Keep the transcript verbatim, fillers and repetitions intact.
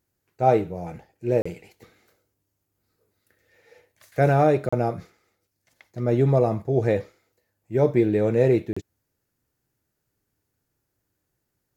taivaan leilit. Tänä aikana tämä Jumalan puhe Jobille on erityisesti